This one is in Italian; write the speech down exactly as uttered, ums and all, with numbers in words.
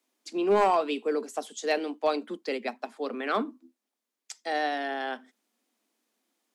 nuovi, quello che sta succedendo un po' in tutte le piattaforme, no? Eh,